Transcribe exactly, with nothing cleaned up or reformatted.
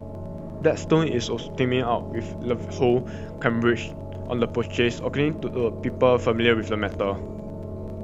That stone is also teaming up with the whole Cambridge on the purchase, according to the people familiar with the matter.